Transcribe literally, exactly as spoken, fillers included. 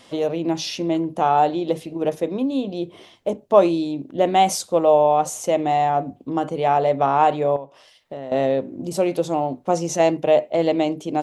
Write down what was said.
rinascimentali, le figure femminili e poi le mescolo assieme a materiale vario, ehm, di solito sono quasi sempre elementi